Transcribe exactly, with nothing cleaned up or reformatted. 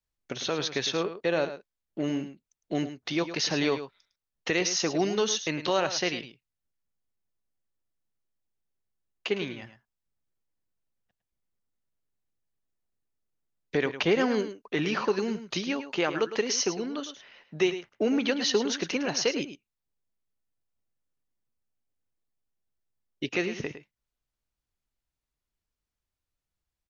Pero sabes que eso era un, un tío que salió tres segundos en toda la serie. ¿Qué niña? Pero que era un, el hijo de un tío que habló tres segundos de un millón de segundos que tiene la serie. ¿Y qué dice?